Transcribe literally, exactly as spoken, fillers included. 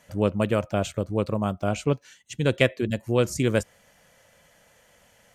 Volt magyar társulat, volt román társulat, és mind a kettőnek volt szilveszter